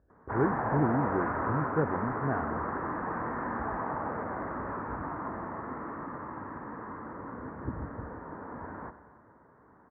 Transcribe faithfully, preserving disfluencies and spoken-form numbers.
Great Blue with G sevens now.